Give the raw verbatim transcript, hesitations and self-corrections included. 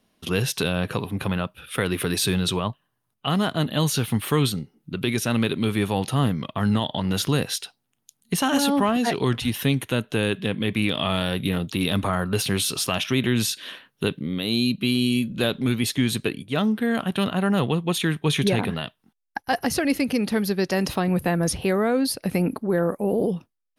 list, uh, a couple of them coming up fairly, fairly soon as well. Anna and Elsa from Frozen, the biggest animated movie of all time, are not on this list. Is that well, a surprise, I, or do you think that the that maybe uh you know the Empire listeners slash readers that maybe that movie skews a bit younger? I don't I don't know. What, what's your what's your yeah. take on that? I, I certainly think in terms of identifying with them as heroes, I think we're all